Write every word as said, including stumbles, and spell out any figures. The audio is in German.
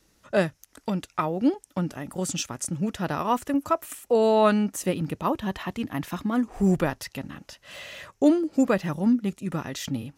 Äh, und Augen und einen großen schwarzen Hut hat er auch auf dem Kopf. Und wer ihn gebaut hat, hat ihn einfach mal Hubert genannt. Um Hubert herum liegt überall Schnee.